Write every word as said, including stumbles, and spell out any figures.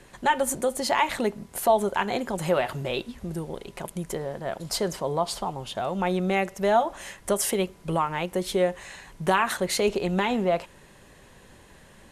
Nou, dat, dat is eigenlijk, valt het aan de ene kant heel erg mee. Ik bedoel, ik had niet uh, er ontzettend veel last van of zo. Maar je merkt wel, dat vind ik belangrijk, dat je dagelijks, zeker in mijn werk,